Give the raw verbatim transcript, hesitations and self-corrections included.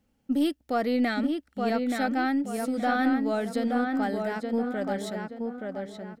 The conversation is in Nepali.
भिक परिणाम यक्षगान सुदान वर्जनो कलगाको प्रदर्शन